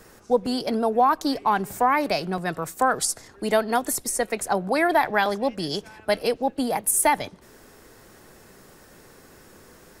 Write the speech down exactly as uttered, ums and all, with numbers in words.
will be in Milwaukee on Friday, November first. We don't know the specifics of where that rally will be, but it will be at seven.